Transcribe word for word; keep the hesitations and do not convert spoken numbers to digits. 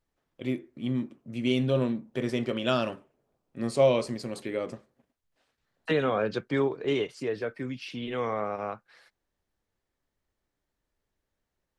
ri- in- vivendo non- per esempio a Milano. Non so se mi sono spiegato. Sì, no, è già più, eh, sì, è già più vicino a,